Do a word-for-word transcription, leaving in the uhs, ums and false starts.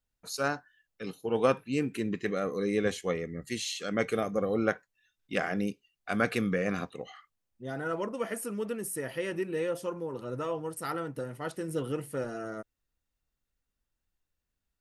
نفسها الخروجات يمكن بتبقى قليلة شوية، ما فيش أماكن أقدر أقول لك يعني أماكن بعينها تروح. يعني انا برضو بحس المدن السياحيه دي اللي هي شرم والغردقه ومرسى علم، انت ما ينفعش تنزل غير في